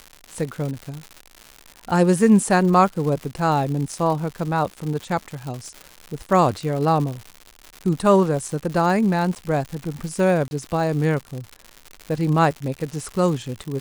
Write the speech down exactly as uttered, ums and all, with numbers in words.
said Kronika. "I was in San Marco at the time and saw her come out from the chapter house with Fra Girolamo, who told us that the dying man's breath had been preserved as by a miracle, that he might make a disclosure to his